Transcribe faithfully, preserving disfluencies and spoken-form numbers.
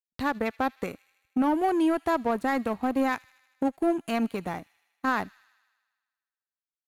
ᱴᱚᱴᱷᱟ ᱵᱮᱯᱟᱨᱛᱮ ᱱᱚᱢᱚᱱᱤᱭᱚᱛᱟ ᱵᱚᱡᱟᱭ ᱫᱚᱦᱚᱭ ᱨᱮᱭᱟᱜ ᱦᱩᱠᱩᱢ ᱮᱢ ᱠᱮᱫᱟᱭ ᱟᱨ